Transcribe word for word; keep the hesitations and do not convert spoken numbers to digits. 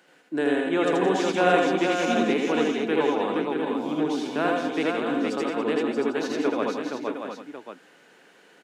네, 이어 정모 씨가 이백오십사 건에 육백억 원, 그리고 이모 씨가 이백팔십사 건에 오백오십일억 원.